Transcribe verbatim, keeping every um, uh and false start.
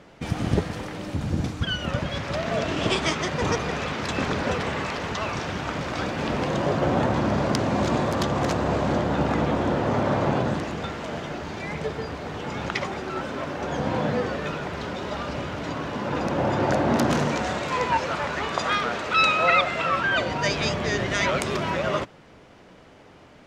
They ain't good tonight.